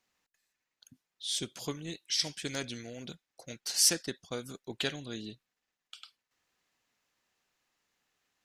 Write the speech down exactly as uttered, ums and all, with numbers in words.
Ce premier championnat du monde compte sept épreuves au calendrier.